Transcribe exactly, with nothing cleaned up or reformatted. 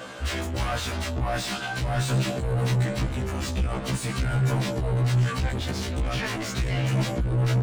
Wash, wash, wash,